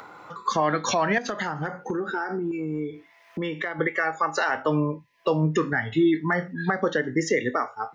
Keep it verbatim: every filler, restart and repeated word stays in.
ขอขอเนี่ยสอบถามครับคุณลูกค้ามีมีการบริการความสะอาดตรงตรงจุดไหนที่ไม่ไม่พอใจเป็นพิเศษหรือเปล่าครับ